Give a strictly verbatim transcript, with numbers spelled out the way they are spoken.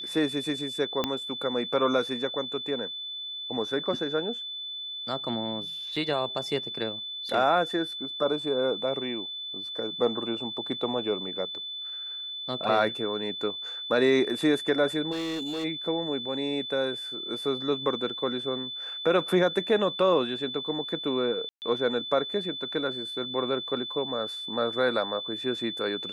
Sí, sí, sí, sí, sé cómo es tu cama ahí, pero la silla, ¿cuánto tiene? ¿Como cinco o seis años? No, como, sí, ya va para siete, creo. Sí. Ah, sí, es, es parecido a, a Ryu. Es que, bueno, Ryu es un poquito mayor, mi gato. Ay, Ok. qué bonito. Mari, sí, es que la sí es muy, muy, como muy bonita. Es, esos los Border Collie son. Pero fíjate que no todos. Yo siento como que tuve, o sea, en el parque siento que la sí es el Border Collie como más, más relama, juiciosito. Hay otros